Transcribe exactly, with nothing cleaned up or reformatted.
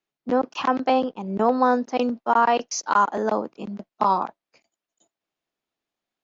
No camping and no mountain bikes are allowed in the park.